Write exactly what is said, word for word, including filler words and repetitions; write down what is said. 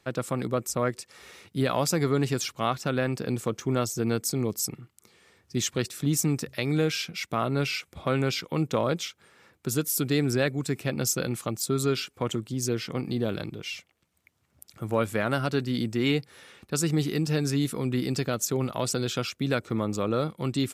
davon überzeugt, ihr außergewöhnliches Sprachtalent in Fortunas Sinne zu nutzen. Sie spricht fließend Englisch, Spanisch, Polnisch und Deutsch, besitzt zudem sehr gute Kenntnisse in Französisch, Portugiesisch und Niederländisch. Wolf Werner hatte die Idee, dass ich mich intensiv um die Integration ausländischer Spieler kümmern solle und die